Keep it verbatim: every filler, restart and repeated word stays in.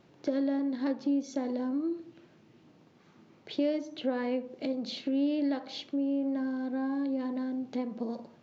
Jalan Haji Salam, Peirce Drive and Sri Lakshminarayanan Temple.